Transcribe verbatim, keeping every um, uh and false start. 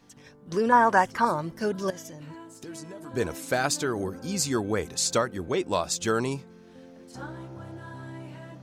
Blue Nile dot com, code LISTEN. There's never been a faster or easier way to start your weight loss journey